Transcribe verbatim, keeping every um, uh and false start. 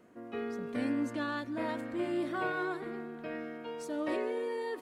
Some things got left behind, so if